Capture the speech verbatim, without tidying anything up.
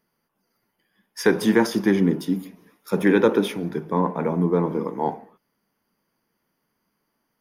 Cette diversité génétique traduit l'adaptation des pins à leur nouvel environnement.